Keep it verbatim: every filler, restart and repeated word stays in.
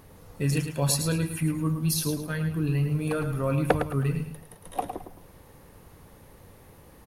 Is it possible if you would be so kind to lend me your brolly for today?